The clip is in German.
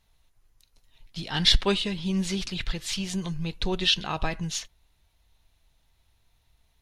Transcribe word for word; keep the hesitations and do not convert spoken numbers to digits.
Die Ansprüche hinsichtlich präzisen und methodischen Arbeitens